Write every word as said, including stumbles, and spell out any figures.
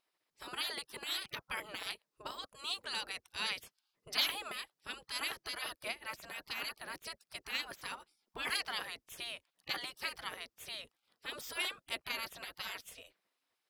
हमरा लिखनाइ आ पढ़नाइ बहुत नीक लगैत अछि, जाहिमे हम तरह तरह के रचनाकारक रचित किताब सब पढ़ैत रहैत छी आ लिखैत रहैत छी। हम स्वयं एकटा रचनाकार छी।